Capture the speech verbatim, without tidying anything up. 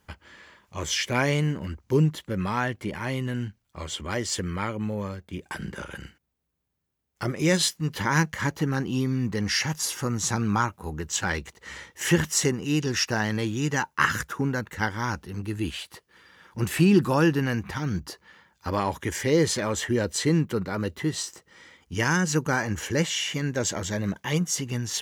Aus Stein und bunt bemalt die einen, aus weißem Marmor die anderen. Am ersten Tag hatte man ihm den Schatz von San Marco gezeigt, vierzehn Edelsteine, jeder achthundert Karat im Gewicht, und viel goldenen Tand, aber auch Gefäße aus Hyazinth und Amethyst, ja sogar ein Fläschchen, das aus einem einzigen